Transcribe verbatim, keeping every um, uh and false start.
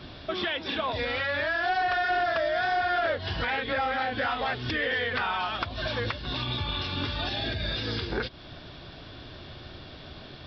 Gente, show! Vendeu, vendeu a vacina!